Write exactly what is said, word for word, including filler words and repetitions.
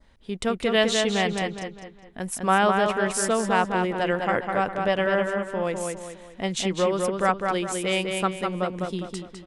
He took it as she meant it, and smiled at her so happily that her heart got the better of her voice, and she rose abruptly, saying something about the heat.